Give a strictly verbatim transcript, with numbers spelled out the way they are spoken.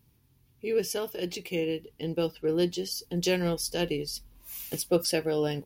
He was self-educated in both religious and general studies and spoke several languages.